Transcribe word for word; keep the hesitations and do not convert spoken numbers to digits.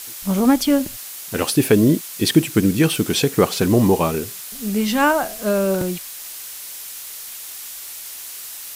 Bonjour Mathieu. Alors Stéphanie, est-ce que tu peux nous dire ce que c'est que le harcèlement moral ? Déjà, euh,